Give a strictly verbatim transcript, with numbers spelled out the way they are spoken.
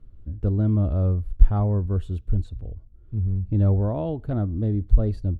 dilemma of power versus principle. Mm-hmm. You know, we're all kind of maybe placed in a